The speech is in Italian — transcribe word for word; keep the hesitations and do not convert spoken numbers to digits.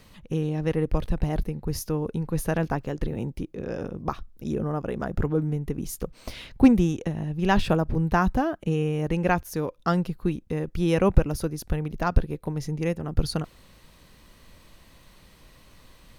e avere le porte aperte in, questo, in questa realtà che altrimenti eh, bah, io non avrei mai probabilmente visto. Quindi eh, vi lascio alla puntata e ringrazio anche qui eh, Piero per la sua disponibilità, perché come sentirete è una persona